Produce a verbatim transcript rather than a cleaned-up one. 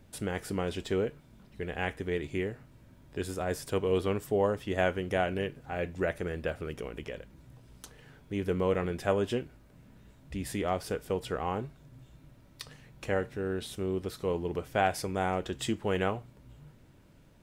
maximizer to it. You're going to activate it here. This is iZotope Ozone four. If you haven't gotten it, I'd recommend definitely going to get it. Leave the mode on intelligent. D C offset filter on. Character smooth. Let's go a little bit fast and loud to two point oh.